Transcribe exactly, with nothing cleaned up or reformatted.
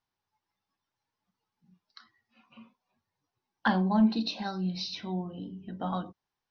I want to tell you a story about